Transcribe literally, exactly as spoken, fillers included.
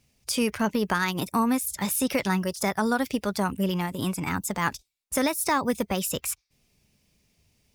to property buying. It's almost a secret language that a lot of people don't really know the ins and outs about. So let's start with the basics.